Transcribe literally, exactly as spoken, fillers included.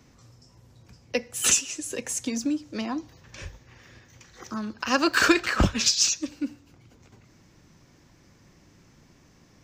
Excuse, excuse me, ma'am? Um, I have a quick question.